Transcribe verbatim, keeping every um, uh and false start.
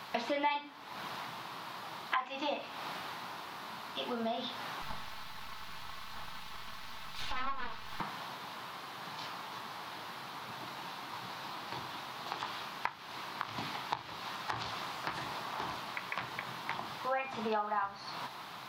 And then I did it. It was me. We went to the old house.